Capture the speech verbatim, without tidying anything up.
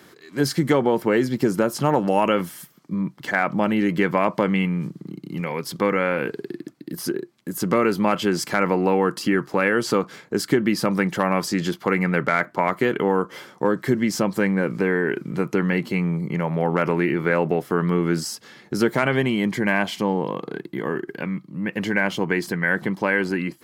this could go both ways because that's not a lot of cap money to give up. I mean, you know, it's about a it's it's about as much as kind of a lower tier player. So this could be something Toronto F C just putting in their back pocket, or or it could be something that they're that they're making, you know, more readily available for a move. Is is there kind of any international or um, international based American players that you